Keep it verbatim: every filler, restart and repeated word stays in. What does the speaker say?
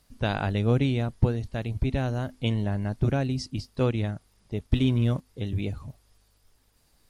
Esta alegoría puede estar inspirada en la Naturalis Historia de Plinio el Viejo.